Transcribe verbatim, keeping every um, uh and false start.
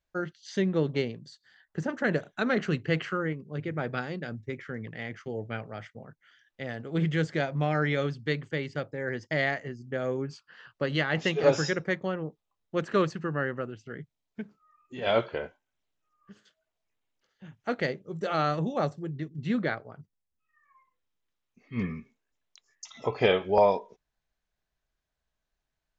for single games. Because I'm trying to, I'm actually picturing, like in my mind, I'm picturing an actual Mount Rushmore. And we just got Mario's big face up there, his hat, his nose. But yeah, I think yes. if we're going to pick one, let's go with Super Mario Brothers three. Yeah, okay. Okay. Uh, who else would do? Do you got one? Hmm. Okay, well,